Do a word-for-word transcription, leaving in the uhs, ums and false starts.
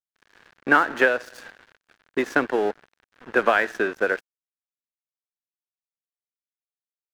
Not just these simple devices that are